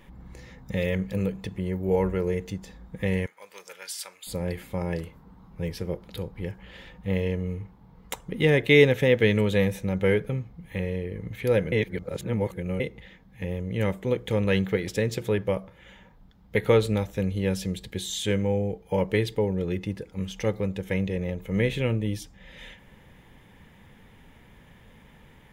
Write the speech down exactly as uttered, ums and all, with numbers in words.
um, and look to be war related, um, although there is some sci-fi like stuff up the top here. Um, but yeah, again, if anybody knows anything about them, um, if you like me, that's not working on it. Um, you know, I've looked online quite extensively, but because nothing here seems to be sumo or baseball related, I'm struggling to find any information on these.